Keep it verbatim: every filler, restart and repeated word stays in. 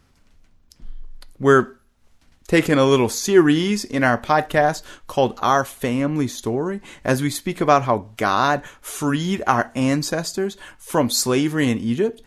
We're taking a little series in our podcast called Our Family Story as we speak about how God freed our ancestors from slavery in Egypt.